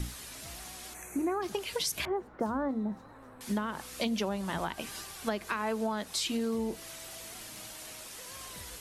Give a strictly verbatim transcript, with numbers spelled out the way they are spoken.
You know, I think I'm just kind of done not enjoying my life. Like, I want to